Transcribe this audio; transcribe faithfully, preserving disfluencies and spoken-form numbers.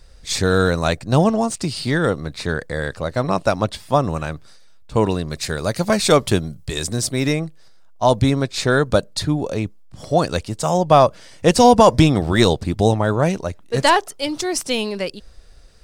Sure, and like no one wants to hear a mature Eric. Like I'm not that much fun when I'm totally mature. Like if I show up to a business meeting, I'll be mature, but to a point. Like it's all about it's all about being real, people. Am I right? Like, but that's interesting that you